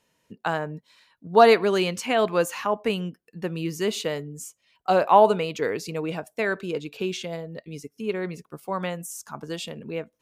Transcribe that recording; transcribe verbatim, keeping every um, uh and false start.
Um, what it really entailed was helping the musicians, uh, all the majors. You know, we have therapy, education, music theater, music performance, composition. We have